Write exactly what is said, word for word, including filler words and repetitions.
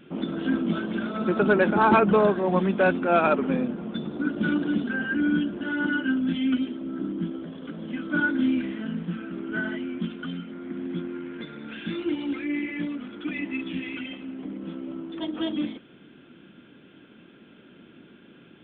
Esto es Alejandro con mamita Carmen.